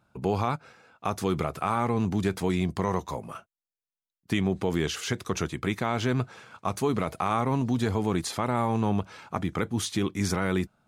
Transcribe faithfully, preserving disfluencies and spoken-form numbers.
Boha a tvoj brat Áron bude tvojím prorokom. Ty mu povieš všetko, čo ti prikážem, a tvoj brat Áron bude hovoriť s faraónom, aby prepustil Izraeli